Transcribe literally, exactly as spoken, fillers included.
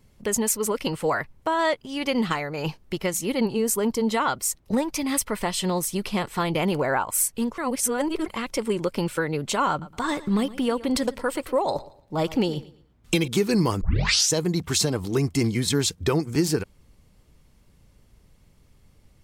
business was looking for. But you didn't hire me because you didn't use LinkedIn Jobs. LinkedIn has professionals you can't find anywhere else, including actively looking for a new job, but might be open to the perfect role, like me. In a given month, seventy percent of LinkedIn users don't visit